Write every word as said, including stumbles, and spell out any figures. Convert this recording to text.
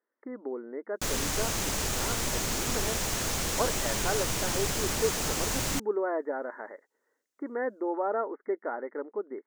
कि बोलने का तरीका इतना अजीब है और ऐसा लगता है कि उसको जबरदस्ती बुलवाया जा रहा है कि मैं दोबारा उसके कार्यक्रम को देख